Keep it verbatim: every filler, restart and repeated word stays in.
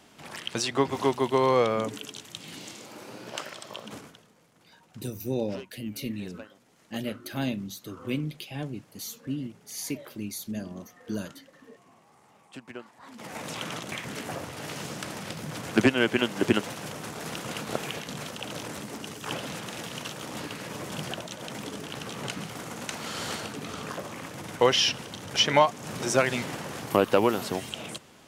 Vas-y, go, go, go, go, go. Euh... The war continued, and at times the wind carried the sweet, sickly smell of blood. Tu le pylône. Le pylône, le pylône, le pylône. Hoche, chez moi, des airlings. Ouais, ta wall, c'est bon.